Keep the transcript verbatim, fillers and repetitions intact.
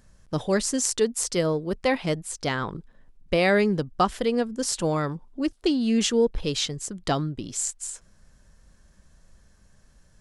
The horses stood still with their heads down, bearing the buffeting of the storm with the usual patience of dumb beasts.